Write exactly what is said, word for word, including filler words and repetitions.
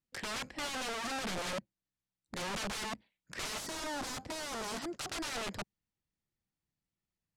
글 표현을 하려면 랭글은 글 쓰임과 표현이 한꺼번에 하는